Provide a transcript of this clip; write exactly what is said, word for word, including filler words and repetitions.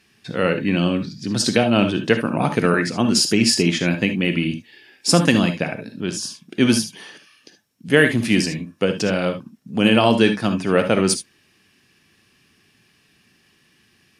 or, you know, he must have gotten on a different rocket, or he's on the space station. I think maybe something like that. It was, it was very confusing, but uh, when it all did come through, I thought it was